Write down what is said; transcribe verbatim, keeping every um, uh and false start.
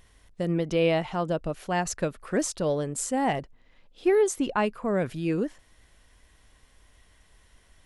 Then Medea held up a flask of crystal and said, "Here is the ichor of youth.